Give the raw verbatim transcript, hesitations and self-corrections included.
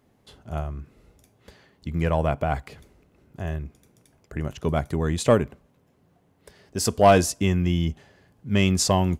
um, you can get all that back and pretty much go back to where you started. This applies in the main song